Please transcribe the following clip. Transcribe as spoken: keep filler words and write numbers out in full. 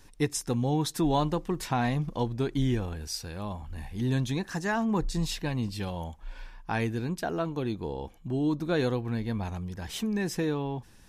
It's the most wonderful time of the year였어요. 네, 일 년 중에 가장 멋진 시간이죠. 아이들은 짤랑거리고 모두가 여러분에게 말합니다. 힘내세요.